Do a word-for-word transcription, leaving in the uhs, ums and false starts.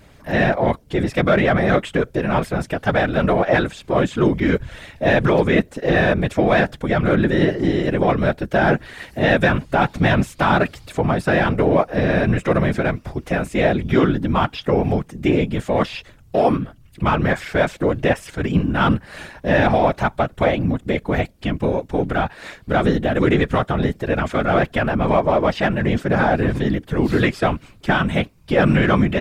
Eh, och vi ska börja med högst upp i den allsvenska tabellen då. Elfsborg slog ju eh, Blåvitt eh, med två ett på Gamla Ullevi i rivalmötet där. Eh, väntat men starkt får man ju säga ändå. Eh, nu står de inför en potentiell guldmatch då mot Degerfors om Malmö F F då dessförinnan eh, har tappat poäng mot B K Häcken på, på Bra, Bravida. Det var det vi pratade om lite redan förra veckan. Men vad, vad, vad känner du inför det här, Filip? Tror du liksom, kan Häcken, nu är de ju